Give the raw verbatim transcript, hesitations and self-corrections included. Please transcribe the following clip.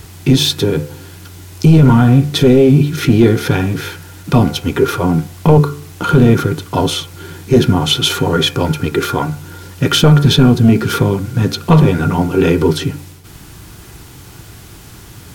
is de I M I twee vier vijf bandmicrofoon. Ook geleverd als Yassmasters Voice bandmicrofoon. Exact dezelfde microfoon met alleen een ander labeltje.